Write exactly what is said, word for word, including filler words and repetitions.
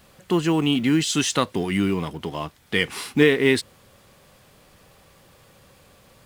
ネット上に流出したというようなことがあって、で、えー